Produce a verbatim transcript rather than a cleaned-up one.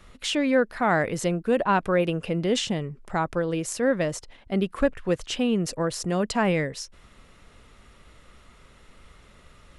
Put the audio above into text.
Make sure your car is in good operating condition, properly serviced, and equipped with chains or snow tires.